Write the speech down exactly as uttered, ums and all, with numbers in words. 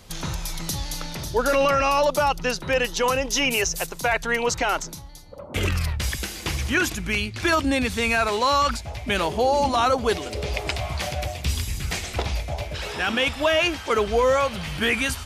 We're gonna learn all about this bit of joining genius at the factory in Wisconsin. Used to be, building anything out of logs meant a whole lot of whittling. Now make way for the world's biggest